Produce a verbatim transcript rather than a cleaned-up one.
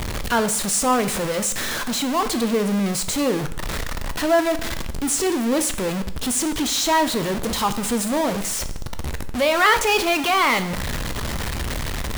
Alice was sorry for this, as she wanted to hear the news too. However, instead of whispering, he simply shouted at the top of his voice. "They're at it again!"